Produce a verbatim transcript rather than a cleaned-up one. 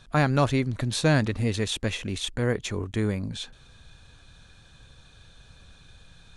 I am not even concerned in his especially spiritual doings.